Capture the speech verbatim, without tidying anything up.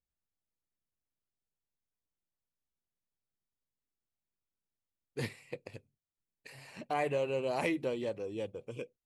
Ay, no, no, no, ay, no, ya no, ya no.